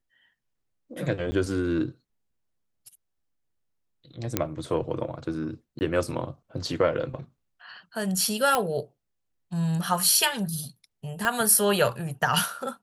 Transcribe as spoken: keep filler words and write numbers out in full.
这感觉就是应该是蛮不错的活动啊，就是也没有什么很奇怪的人吧。很奇怪，我嗯，好像以嗯，他们说有遇到，